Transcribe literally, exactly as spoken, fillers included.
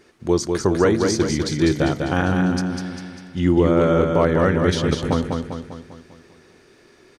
was, was courageous of you to do that, and you were, by your own admission, at a point